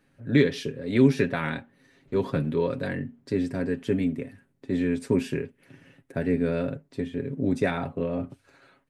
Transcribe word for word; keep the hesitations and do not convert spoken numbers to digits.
劣势，优势当然有很多，但是这是它的致命点，这就是促使它这个就是物价和